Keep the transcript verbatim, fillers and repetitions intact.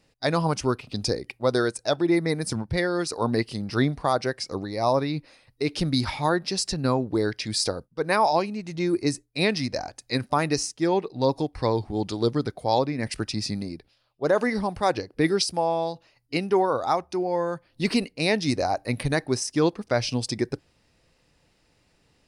I know how much work it can take. Whether it's everyday maintenance and repairs or making dream projects a reality, it can be hard just to know where to start. But now all you need to do is Angie that and find a skilled local pro who will deliver the quality and expertise you need. Whatever your home project, big or small, indoor or outdoor, you can Angie that and connect with skilled professionals to get the